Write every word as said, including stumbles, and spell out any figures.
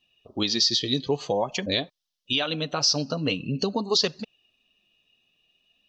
O exercício ele entrou forte, né? E a alimentação também. Então, quando você